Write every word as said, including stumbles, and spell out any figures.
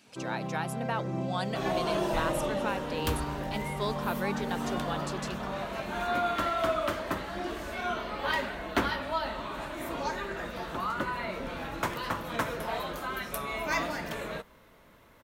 Dry dries in about one minute, lasts for five days, and full coverage in up to one to two.